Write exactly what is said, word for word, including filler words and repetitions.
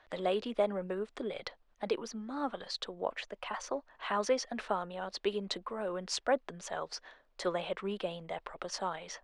The lady then removed the lid, and it was marvellous to watch the castle, houses, and farmyards begin to grow and spread themselves till they had regained their proper size.